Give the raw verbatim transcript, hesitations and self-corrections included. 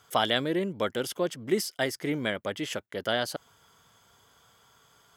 फाल्यां मेरेन butterscotch bliss ice cream मेळपाची शक्यताय आसा ?